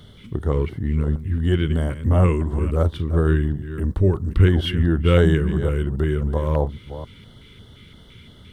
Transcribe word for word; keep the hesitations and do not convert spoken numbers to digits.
because, you know, you get in that mode where that's a very important piece of your day every day to be involved.